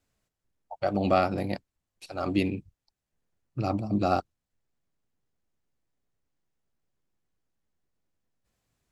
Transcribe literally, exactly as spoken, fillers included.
ออกแบบโรงพยาบาลอะไรเงี้ยสนามบินบลาบลาบลา